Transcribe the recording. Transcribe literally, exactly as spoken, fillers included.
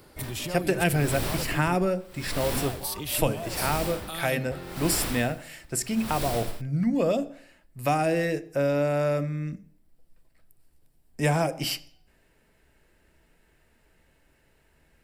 Ich habe denen einfach gesagt, ich habe die Schnauze voll. Ich habe keine Lust mehr. Das ging aber auch nur, weil ähm, ja, ich